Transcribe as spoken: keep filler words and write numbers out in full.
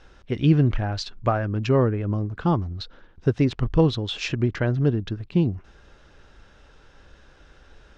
It even passed by a majority among the Commons that these proposals should be transmitted to the king.